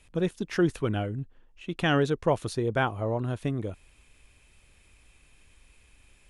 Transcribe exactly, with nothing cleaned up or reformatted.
But if the truth were known, she carries a prophecy about her on her finger.